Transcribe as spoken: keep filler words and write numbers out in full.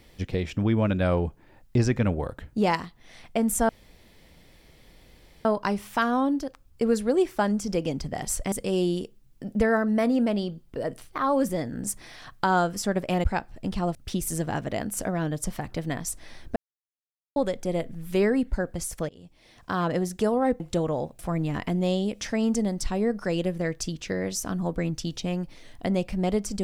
education. We want to know, is it going to work? Yeah. And so, so I found it was really fun to dig into this. As a, there are many, many thousands of sort of anti-PrEP and California pieces of evidence around its effectiveness. But that did it very purposefully. Um, it was Gilroy Dodal, California, and they trained an entire grade of their teachers on whole brain teaching, and they committed to doing